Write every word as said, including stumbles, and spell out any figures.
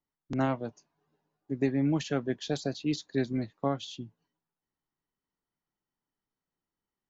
"Nawet, gdybym musiał wykrzesać iskry z mych kości."